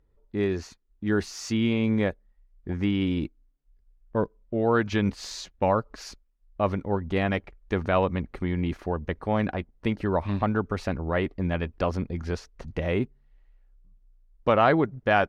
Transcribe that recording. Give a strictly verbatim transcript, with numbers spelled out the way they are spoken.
is you're seeing the or origin sparks of an organic development community for Bitcoin. I think you're one hundred percent right in that it doesn't exist today. But I would bet